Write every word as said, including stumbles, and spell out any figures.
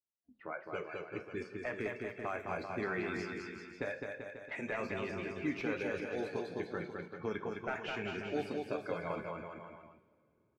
Right. So, so it's this epic sci-fi series that ten thousand years in the future, there's all sorts of different political factions, there's all sorts of stuff going on.